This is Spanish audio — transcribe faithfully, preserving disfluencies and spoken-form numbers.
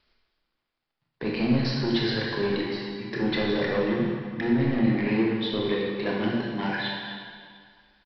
Pequeñas truchas arcoíris y truchas de arroyo viven en el río sobre el clamante marsh.